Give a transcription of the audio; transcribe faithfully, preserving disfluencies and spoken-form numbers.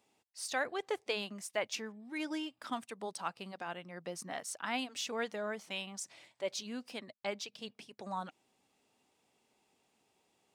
Start with the things that you're really comfortable talking about in your business. I am sure there are things that you can educate people on